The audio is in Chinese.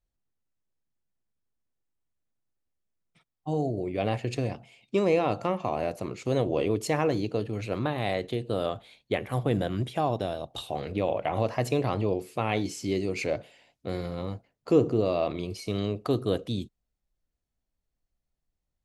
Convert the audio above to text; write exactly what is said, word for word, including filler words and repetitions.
哦，原来是这样。因为啊，刚好呀，怎么说呢？我又加了一个就是卖这个演唱会门票的朋友，然后他经常就发一些就是嗯各个明星各个地